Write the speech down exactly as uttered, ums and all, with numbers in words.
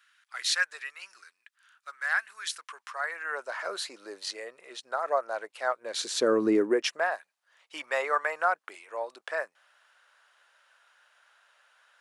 I said that in England, a man who is the proprietor of the house he lives in is not on that account necessarily a rich man. He may or may not be. It all depends.